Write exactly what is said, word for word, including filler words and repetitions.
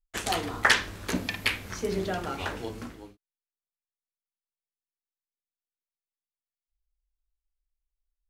代码。谢谢张老师。我我